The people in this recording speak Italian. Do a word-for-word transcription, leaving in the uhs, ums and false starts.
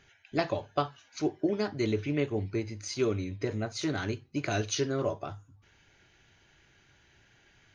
La Coppa fu una delle prime competizioni internazionali di calcio in Europa.